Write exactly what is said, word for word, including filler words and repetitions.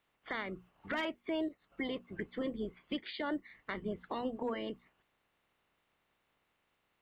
time. Writing split between his fiction and his ongoing